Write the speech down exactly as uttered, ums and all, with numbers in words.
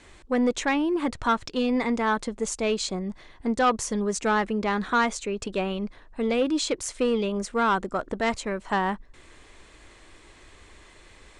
When the train had puffed in and out of the station, and Dobson was driving down High Street again, her ladyship's feelings rather got the better of her.